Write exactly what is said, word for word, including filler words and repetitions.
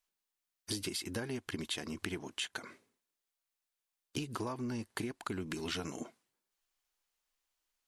Здесь и далее примечание переводчика. И, главное, крепко любил жену.